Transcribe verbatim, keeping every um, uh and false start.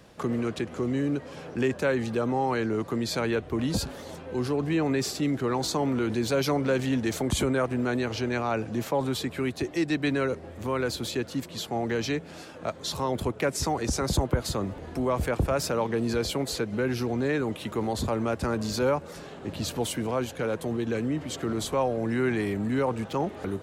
Communauté de communes, l'État évidemment et le commissariat de police. Aujourd'hui, on estime que l'ensemble des agents de la ville, des fonctionnaires d'une manière générale, des forces de sécurité et des bénévoles associatifs qui seront engagés sera entre quatre cents et cinq cents personnes pour pouvoir faire face à l'organisation de cette belle journée donc qui commencera le matin à dix heures et qui se poursuivra jusqu'à la tombée de la nuit puisque le soir auront lieu les lueurs du temps. Le